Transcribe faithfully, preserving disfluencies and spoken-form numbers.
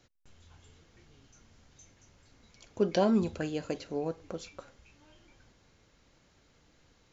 куда мне поехать в отпуск